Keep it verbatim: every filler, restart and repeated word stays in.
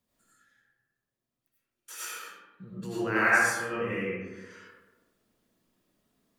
Blasphemy.